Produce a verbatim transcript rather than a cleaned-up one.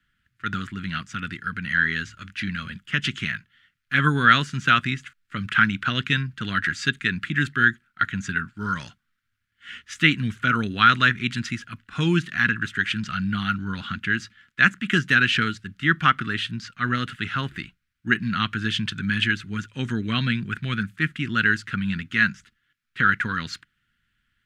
for those living outside of the urban areas of Juneau and Ketchikan. Everywhere else in Southeast, from tiny Pelican to larger Sitka and Petersburg, are considered rural. State and federal wildlife agencies opposed added restrictions on non-rural hunters. That's because data shows that deer populations are relatively healthy. Written opposition to the measures was overwhelming, with more than fifty letters coming in against. Territorial